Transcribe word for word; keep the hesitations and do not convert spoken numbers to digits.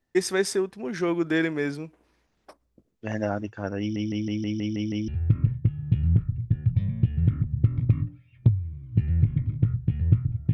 esse vai ser o último jogo dele mesmo. Verdade, cara. E...